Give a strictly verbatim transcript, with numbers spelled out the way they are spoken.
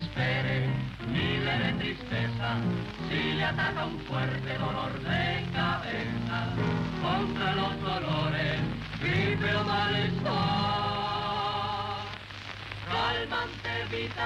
Espere, ni le dé tristeza, si le ataca un fuerte dolor de cabeza, contra los dolores, gripe o malestar, calmante vital.